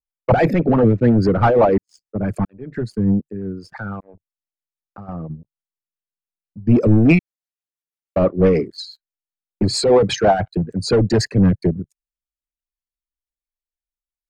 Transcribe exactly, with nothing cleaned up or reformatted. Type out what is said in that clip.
But I think one of the things it highlights that I find interesting is how um, the elite about race is so abstracted and so disconnected